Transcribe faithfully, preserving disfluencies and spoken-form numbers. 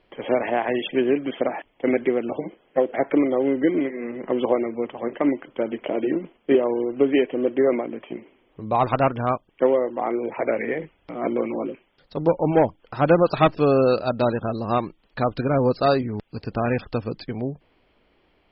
تسرح يا حيش بزل بسرح تمدي لهم أو تحكم إنه يمكن أو زخانة بوت خان كم كتابي كاريو أو بزية تمدي مالتين بعد حضرها هو بعد الحضارية علون ولا طب أمه هذا متحف الداري خلها كاب تقرأ وصايو التاريخ تفتيمو